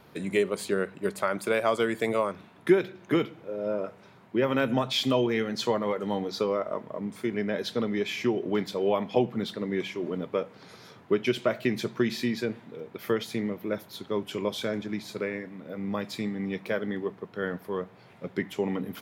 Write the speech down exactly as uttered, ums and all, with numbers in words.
You gave us your, your time today. How's everything going? Good, good. Uh, we haven't had much snow here in Toronto at the moment, so I, I'm feeling that it's going to be a short winter, or I'm hoping it's going to be a short winter, but we're just back into pre-season. Uh, the first team have left to go to Los Angeles today, and, and my team in the academy, we're preparing for a, a big tournament in